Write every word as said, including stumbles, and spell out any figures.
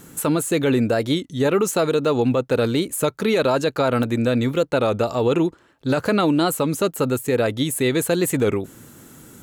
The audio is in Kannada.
ಸಮಸ್ಯೆಗಳಿಂದಾಗಿ ಎರಡು ಸಾವಿರದ ಒಂಬತ್ತರಲ್ಲಿ ಸಕ್ರಿಯ ರಾಜಕಾರಣದಿಂದ ನಿವೃತ್ತರಾದ ಅವರು ಲಖನೌನ ಸಂಸತ್ ಸದಸ್ಯರಾಗಿ ಸೇವೆ ಸಲ್ಲಿಸಿದರು.